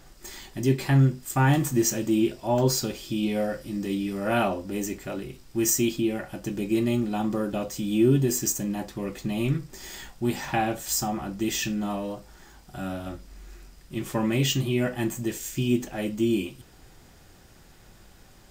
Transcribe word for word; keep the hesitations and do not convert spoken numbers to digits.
And you can find this I D also here in the U R L. Basically, we see here at the beginning lumber dot e u, this is the network name. We have some additional uh, information here and the feed I D.